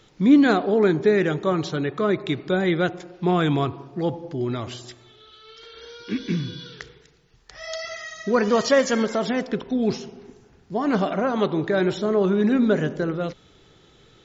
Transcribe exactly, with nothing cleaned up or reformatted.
Minä olen teidän kanssanne kaikki päivät maailman loppuun asti. Vuoden tuhatseitsemänsataaseitsemänkymmentäkuusi vanha Raamatun käännös sanoo hyvin ymmärrettävällä